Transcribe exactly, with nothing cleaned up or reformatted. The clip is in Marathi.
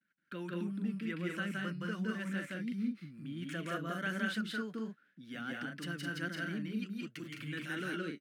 कौटुंबिक व्यवसाय बंद होण्यासाठी मी जबाबदार असू शकतो या तुमच्या विचाराने मी उद्विग्न झालोय.